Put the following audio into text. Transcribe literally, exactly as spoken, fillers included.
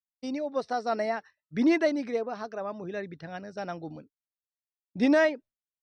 बेनि अबस्था जानाया बिनि दायनिगिरियाबो हाग्रामा महिलारि बिथाङानो जानांगौमोन। दिनै